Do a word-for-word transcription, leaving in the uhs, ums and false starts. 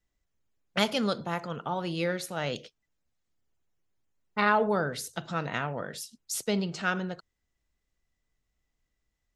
I can look back on all the years, like hours upon hours, spending time in the